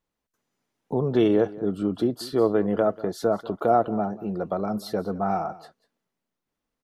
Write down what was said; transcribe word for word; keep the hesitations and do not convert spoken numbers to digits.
Un die le judicio venira pesar tu karma in le balantia de Maat.